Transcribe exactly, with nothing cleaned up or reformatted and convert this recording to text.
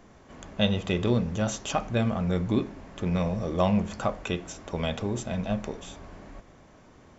and if they don't just chuck them under good to know along with cupcakes tomatoes and apples